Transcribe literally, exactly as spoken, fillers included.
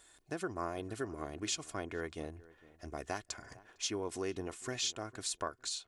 Never mind, never mind, we shall find her again, and by that time she will have laid in a fresh stock of sparks.